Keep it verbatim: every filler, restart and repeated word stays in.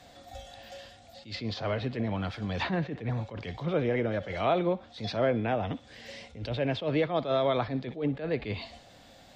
Y sin saber si teníamos una enfermedad, si teníamos cualquier cosa, si alguien había pegado algo, sin saber nada, ¿no? Entonces en esos días cuando te daba la gente cuenta de que